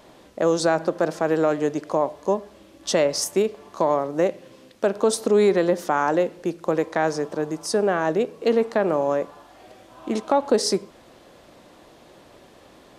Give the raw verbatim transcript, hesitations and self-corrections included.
È usato per fare l'olio di cocco, cesti, corde, per costruire le fale, piccole case tradizionali e le canoe. Il cocco è sicuro